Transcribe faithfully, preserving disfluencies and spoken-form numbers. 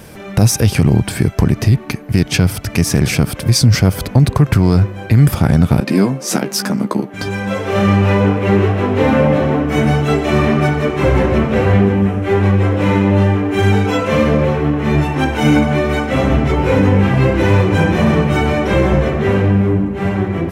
Das Echolot für Politik, Wirtschaft, Gesellschaft, Wissenschaft und Kultur im Freien Radio Salzkammergut.